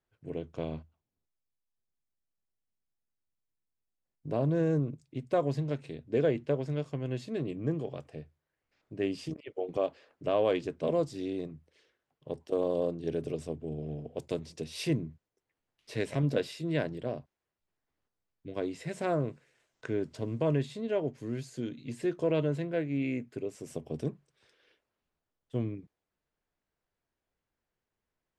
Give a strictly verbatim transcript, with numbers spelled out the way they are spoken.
뭐랄까, 나는 있다고 생각해. 내가 있다고 생각하면은 신은 있는 것 같아. 근데 이 신이 뭔가 나와 이제 떨어진 어떤 예를 들어서 뭐 어떤 진짜 신, 제삼자 신이 아니라 뭔가 이 세상 그 전반을 신이라고 부를 수 있을 거라는 생각이 들었었거든. 좀